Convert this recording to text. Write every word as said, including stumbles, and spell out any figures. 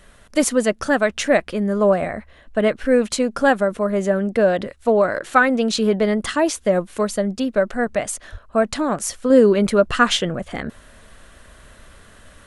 This was a clever trick in the lawyer, but it proved too clever for his own good, for, finding she had been enticed there for some deeper purpose, Hortense flew into a passion with him.